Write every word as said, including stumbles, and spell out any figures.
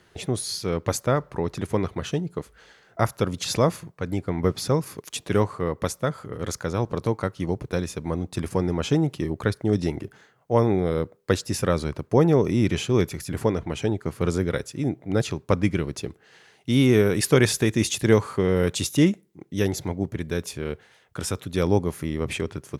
Начну с поста про телефонных мошенников. Автор Вячеслав под ником WebSelf в четырех постах рассказал про то, как его пытались обмануть телефонные мошенники и украсть у него деньги. Он почти сразу это понял и решил этих телефонных мошенников разыграть. И начал подыгрывать им. И история состоит из четырех частей. Я не смогу передать красоту диалогов и вообще вот этот